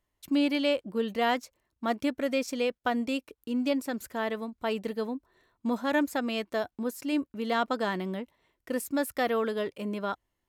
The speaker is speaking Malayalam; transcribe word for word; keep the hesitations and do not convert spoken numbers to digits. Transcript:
കശ്മീരിലെ ഗുൽരാജ്, മധ്യപ്രദേശിലെ പന്തീക് ഇന്ത്യൻ സംസ്കാരവും പൈതൃകവും, മുഹറം സമയത്ത് മുസ്ലീം വിലാപഗാനങ്ങൾ, ക്രിസ്മസ് കരോളുകൾ എന്നിവ